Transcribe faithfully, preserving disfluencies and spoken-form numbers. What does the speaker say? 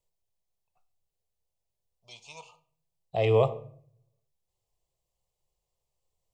بيطير. ايوه.